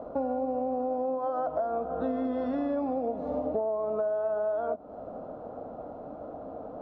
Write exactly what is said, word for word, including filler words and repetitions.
وأقيموا